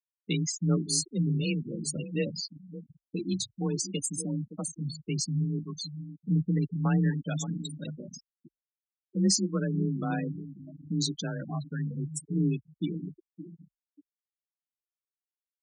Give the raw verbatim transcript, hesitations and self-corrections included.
bass notes in the main voice like this, but each voice gets its own custom space and moves, and you can make minor adjustments like this. And this is what I mean by music genre offering a fluid feel.